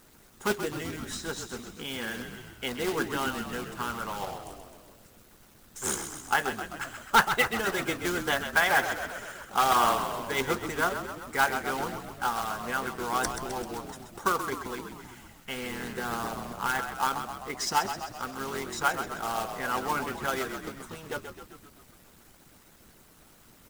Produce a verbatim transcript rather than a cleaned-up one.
put the new system in, and they were done in no time at all. I didn't, I didn't know they could do it that fast. Uh, they hooked it up, got it going. Uh, now the garage door works perfectly, and um, I, I'm excited. I'm really excited. Uh, and I wanted to tell you that they cleaned up